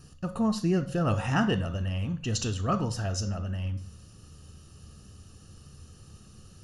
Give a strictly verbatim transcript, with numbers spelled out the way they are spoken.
Of course, the other fellow had another name, just as Ruggles has another name.